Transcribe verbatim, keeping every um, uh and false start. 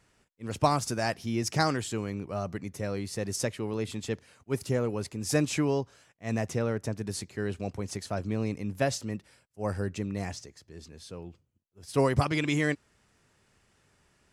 In response to that, he is countersuing uh, Brittany Taylor. He said his sexual relationship with Taylor was consensual and that Taylor attempted to secure his one point six five million dollars investment for her gymnastics business. So the story probably going to be hearing